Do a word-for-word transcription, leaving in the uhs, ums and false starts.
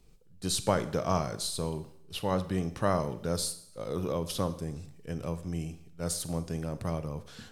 despite the odds. So as far as being proud, that's uh, of something and of me. That's one thing I'm proud of.